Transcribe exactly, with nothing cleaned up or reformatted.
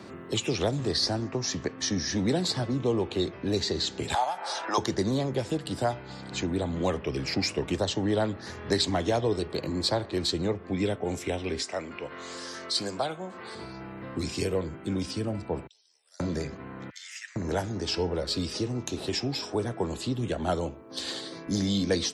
Estos grandes santos, si, si, si hubieran sabido lo que les esperaba, lo que tenían que hacer, quizá se hubieran muerto del susto, quizás se hubieran desmayado de pensar que el Señor pudiera confiarles tanto. Sin embargo, lo hicieron, y lo hicieron por grande. Hicieron grandes obras y hicieron que Jesús fuera conocido y amado. Y la historia